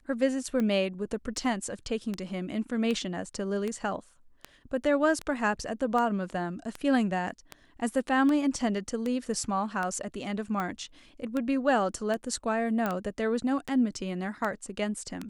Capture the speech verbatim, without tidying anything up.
Her visits were made with the pretense of taking to him information as to Lily's health, but there was perhaps at the bottom of them a feeling that, as the family intended to leave the small house at the end of March, it would be well to let the squire know that there was no enmity in their hearts against him.